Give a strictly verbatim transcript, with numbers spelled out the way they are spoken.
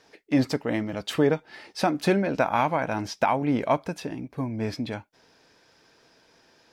Instagram eller Twitter, samt tilmeld dig arbejderens daglige opdatering på Messenger.